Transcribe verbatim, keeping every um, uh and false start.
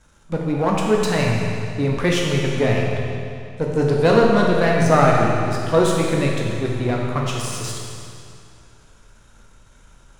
But we want to retain the impression we have gained that the development of anxiety is closely connected with the unconscious system.